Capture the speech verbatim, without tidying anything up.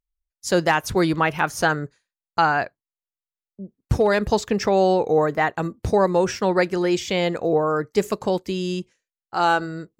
So that's where you might have some uh, poor impulse control or that um, poor emotional regulation or difficulty um,